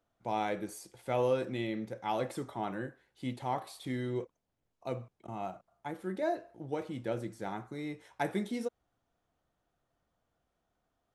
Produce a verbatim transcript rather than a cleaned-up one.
by this fella named Alex O'Connor. He talks to a uh, I forget what he does exactly. I think he's